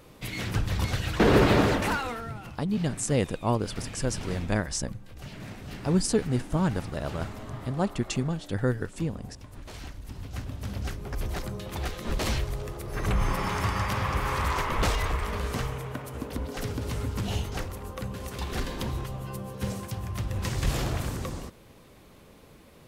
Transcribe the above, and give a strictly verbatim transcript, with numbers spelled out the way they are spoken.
I need not say that all this was excessively embarrassing. I was certainly fond of Layla, and liked her too much to hurt her feelings.